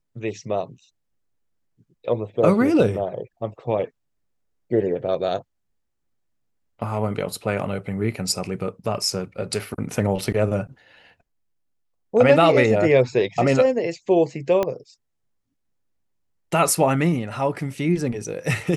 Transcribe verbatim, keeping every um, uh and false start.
this month on the Oh, thirtieth of really? May. I'm quite giddy about that. Oh, I won't be able to play it on opening weekend, sadly, but that's a, a different thing altogether. I Well, mean, maybe that'll it is be a a, D L C because I it's mean, saying that it's forty dollars. that's what I mean. How confusing is it?